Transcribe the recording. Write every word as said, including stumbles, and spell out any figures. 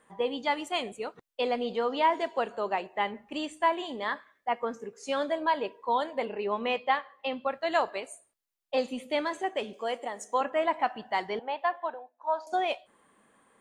de Villavicencio, el anillo vial de Puerto Gaitán Cristalina, la construcción del malecón del río Meta en Puerto López, el sistema estratégico de transporte de la capital del Meta por un costo de